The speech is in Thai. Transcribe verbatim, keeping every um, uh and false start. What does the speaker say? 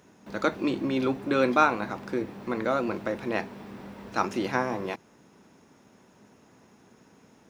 แต่ก็มีมีลุกเดินบ้างนะครับคือมันก็เหมือนไปแผนกสามสี่ห้าอย่างเงี้ย